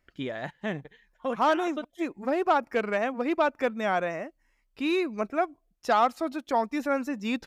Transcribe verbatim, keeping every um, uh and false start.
किया है। तो हाँ नहीं वही, वही बात कर रहे हैं, वही बात करने आ रहे हैं कि मतलब चार सौ जो चौंतीस रन से जीत